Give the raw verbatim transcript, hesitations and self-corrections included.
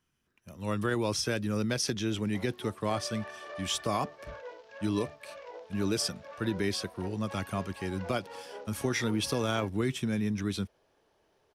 Yeah, Lauren, very well said. You know, the message is when you get to a crossing, you stop, you look, and you listen. Pretty basic rule, not that complicated. But unfortunately, we still have way too many injuries and